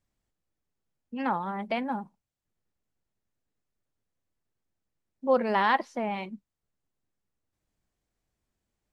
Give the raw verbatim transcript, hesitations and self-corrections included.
No, antes no. Burlarse.